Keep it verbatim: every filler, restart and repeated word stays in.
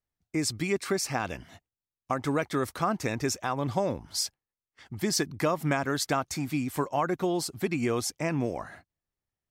is Beatrice Haddon. Our Director of Content is Alan Holmes. Visit gov matters dot t v for articles, videos, and more.